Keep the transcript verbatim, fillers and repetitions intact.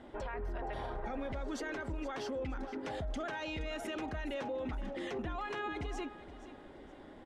Pamwe pakushanda pfungwa shoma tora ivese mukande boma ndaona vachisi